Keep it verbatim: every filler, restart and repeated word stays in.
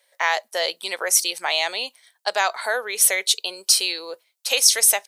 at the University of Miami about her research into taste receptors